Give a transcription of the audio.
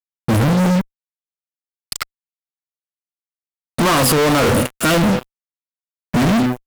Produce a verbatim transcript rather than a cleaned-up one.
まあそうなるね。